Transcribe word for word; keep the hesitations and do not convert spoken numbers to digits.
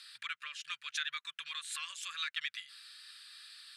ଉପରେ ପ୍ରଶ୍ନ ପଚାରିବାକୁ ତୁମର ସାହସ ହେଲା କେମିତି?